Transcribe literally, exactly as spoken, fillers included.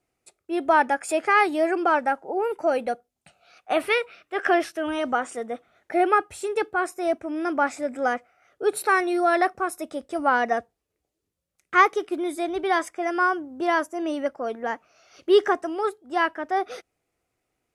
Bir bardak şeker, yarım bardak un koydu. Efe de karıştırmaya başladı. Krema pişince pasta yapımına başladılar. Üç tane yuvarlak pasta keki vardı. Her kekin üzerine biraz krema, biraz da meyve koydular. Bir katı muz, diğer katı